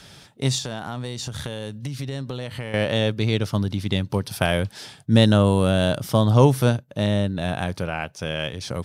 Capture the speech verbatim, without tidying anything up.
is uh, aanwezig uh, dividendbelegger, uh, beheerder van de dividendportefeuille, Menno uh, van Hoven. En uh, uiteraard uh, is ook